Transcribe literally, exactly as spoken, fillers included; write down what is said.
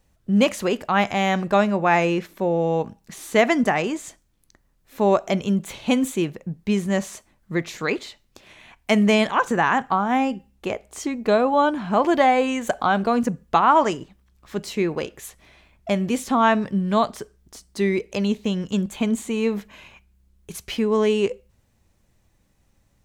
Next week, I am going away for seven days for an intensive business retreat. And then after that, I get to go on holidays. I'm going to Bali for two weeks. And this time, not to do anything intensive. It's purely